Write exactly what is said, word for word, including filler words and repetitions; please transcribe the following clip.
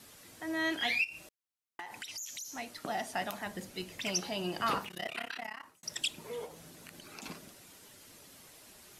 And then I cut my twist. I don't have this big thing hanging off of it like that.